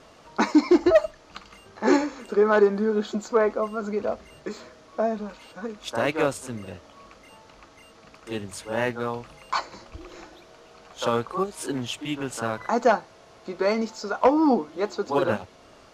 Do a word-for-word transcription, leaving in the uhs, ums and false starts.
Dreh mal den lyrischen Swag auf, was geht ab? Alter, Scheiße. Steige aus dem Bett. Dreh den Swag auf. Schau kurz in den Spiegel, sag. Alter, wir bellen nicht zusammen. Oh, jetzt wird's wieder.